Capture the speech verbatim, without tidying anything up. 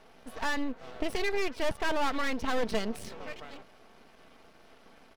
Um, this interview just got a lot more intelligent.